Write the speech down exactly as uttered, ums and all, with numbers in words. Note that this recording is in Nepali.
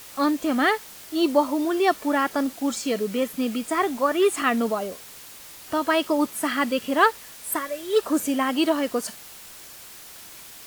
अन्त्यमा यी बहुमूल्य पुरातन कुर्सीहरू बेच्ने विचार गरी छाड्नुभयो। तपाईँको उत्साह देखेर साह्रै खुसी लागिरहेको छ।